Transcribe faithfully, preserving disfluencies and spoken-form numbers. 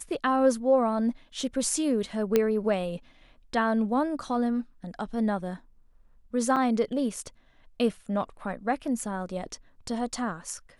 the hours wore on, she pursued her weary way, down one column and up another, resigned at least, if not quite reconciled yet, to her task.